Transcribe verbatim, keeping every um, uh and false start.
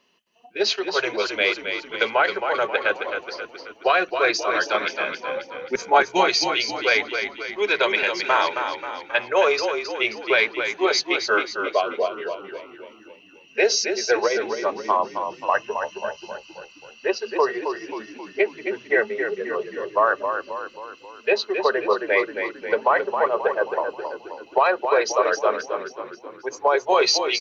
This recording was made with a microphone of the headset while placed on our dummy head, with my voice being played through the dummy head's mouth and noise being played through a speaker about one ear. This is a radio dot com microphone. This is for you if you can hear me in your environment. This recording was made with the microphone of the headset while placed on our dummy head, with my voice being